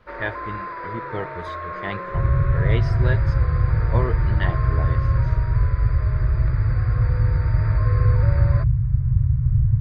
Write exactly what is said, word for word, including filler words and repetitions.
have been repurposed to hang from bracelets or necklaces.